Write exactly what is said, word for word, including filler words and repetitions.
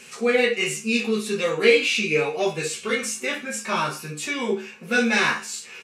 squared is equal to the ratio of the spring stiffness constant to the mass.